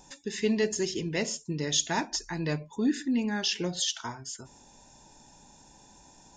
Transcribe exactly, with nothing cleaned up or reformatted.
befindet sich im Westen der Stadt an der Prüfeninger Schloßstraße.